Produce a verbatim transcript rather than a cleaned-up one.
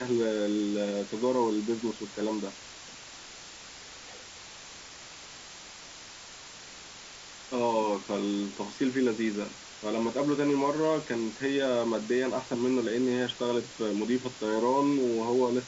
التجاره والبيزنس والكلام ده. اه فالتفاصيل فيه لذيذه. فلما اتقابلوا تاني مره كانت هي ماديا احسن منه، لان هي اشتغلت في مضيفه طيران وهو لسه